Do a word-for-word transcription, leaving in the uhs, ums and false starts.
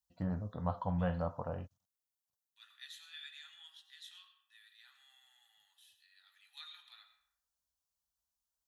que es lo que más convenga por ahí. Bueno, eso deberíamos, eso deberíamos eh, averiguarlo para...